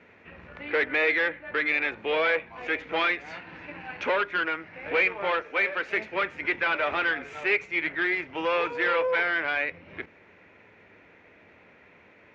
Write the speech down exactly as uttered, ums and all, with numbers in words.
Craig Mager bringing in his boy, six points, torturing him, waiting for waiting for six points to get down to one hundred sixty degrees below zero Fahrenheit.